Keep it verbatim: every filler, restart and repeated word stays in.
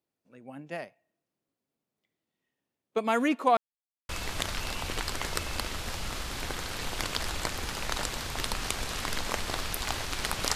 Only one day. But my recall